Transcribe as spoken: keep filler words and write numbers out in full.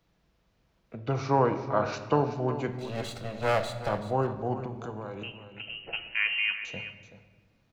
Джой, а что будет, если я с тобой буду говорить по-настоящему?